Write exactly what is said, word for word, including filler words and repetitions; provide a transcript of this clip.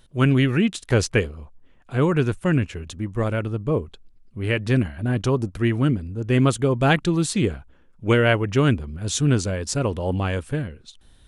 When we reached Castello, I ordered the furniture to be brought out of the boat. We had dinner, and I told the three women that they must go back to Lucia, where I would join them as soon as I had settled all my affairs.